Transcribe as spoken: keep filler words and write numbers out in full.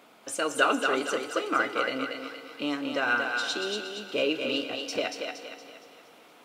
sells dog treats at the flea market, and, and uh, she gave me a tip.